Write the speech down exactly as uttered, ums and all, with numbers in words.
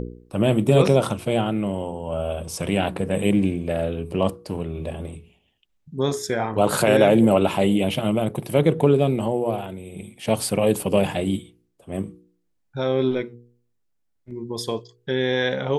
تمام، ادينا كده بص خلفية عنه آه، سريعة كده. ايه ال- البلوت وال يعني، بص يا وهل عم خيال آه، علمي ولا حقيقي؟ عشان انا أنا كنت فاكر كل ده ان هو يعني شخص رائد فضائي حقيقي. تمام. هقول لك ببساطة آه،